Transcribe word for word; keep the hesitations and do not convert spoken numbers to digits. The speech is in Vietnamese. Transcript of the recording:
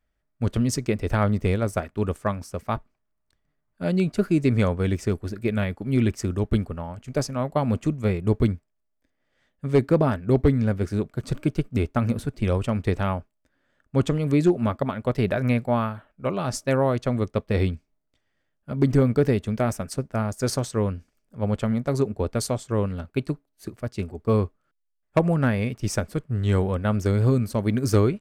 Một trong những sự kiện thể thao như thế là giải Tour de France ở Pháp. À, nhưng trước khi tìm hiểu về lịch sử của sự kiện này cũng như lịch sử doping của nó, chúng ta sẽ nói qua một chút về doping. Về cơ bản, doping là việc sử dụng các chất kích thích để tăng hiệu suất thi đấu trong thể thao. Một trong những ví dụ mà các bạn có thể đã nghe qua đó là steroid trong việc tập thể hình. À, bình thường cơ thể chúng ta sản xuất ra testosterone, và một trong những tác dụng của testosterone là kích thích sự phát triển của cơ. Hormone này ấy, thì sản xuất nhiều ở nam giới hơn so với nữ giới,